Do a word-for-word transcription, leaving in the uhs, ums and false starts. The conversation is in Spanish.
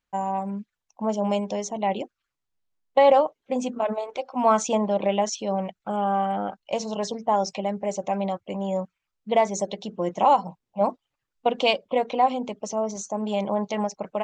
am, como ese aumento de salario, pero principalmente como haciendo relación a esos resultados que la empresa también ha obtenido gracias a tu equipo de trabajo, ¿no? Porque creo que la gente pues a veces también, o en temas corporativos,